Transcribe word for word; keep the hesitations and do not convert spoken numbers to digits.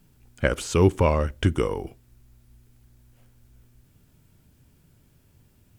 have so far to go.